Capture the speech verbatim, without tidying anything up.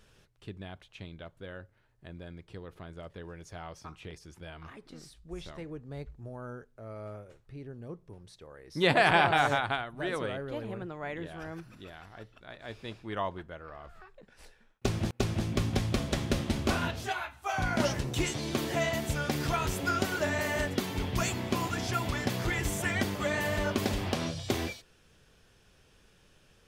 kidnapped, chained up there. And then the killer finds out they were in his house and chases them. I just wish so. they would make more uh, Peter Noteboom stories. Yeah, that's what I, really. That's what I really Get him would. in the writer's yeah. room. Yeah, I, I, I think we'd all be better off. Hot shot first. Kitten heads across the land. Wait for the show with Chris and Graham.